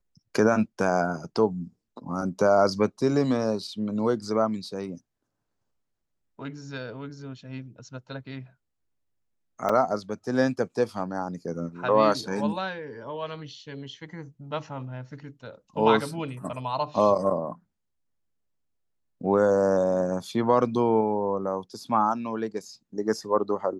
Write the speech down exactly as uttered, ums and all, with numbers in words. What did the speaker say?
كده انت توب. وانت اثبتت لي مش من ويجز بقى، من شاهين. ويجز ويجز وشاهين اثبت لك ايه؟ لا، اثبتت لي انت بتفهم يعني كده، اللي هو حبيبي شاهين. والله، هو انا مش مش فكره بفهم، هي فكره هم اوف. عجبوني فانا ما اه اعرفش. اه. وفي برضو، لو تسمع عنه، ليجاسي ليجاسي برضو حلو.